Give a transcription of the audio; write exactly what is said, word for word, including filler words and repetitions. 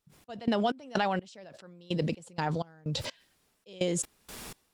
But then the one thing that I wanted to share that for me, the biggest thing I've learned is